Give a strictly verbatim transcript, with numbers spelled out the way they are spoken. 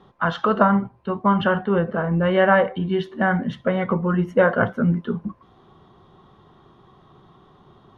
Askotan, topoan sartu eta Hendaiara iristean Espainiako poliziak hartzen ditu.